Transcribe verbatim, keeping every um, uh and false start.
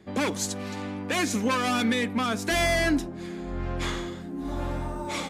Post. This is where I made my stand.